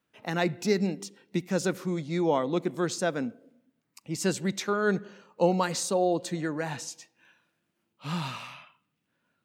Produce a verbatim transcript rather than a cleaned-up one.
And I didn't because of who you are. Look at verse seven. He says, return, O my soul, to your rest.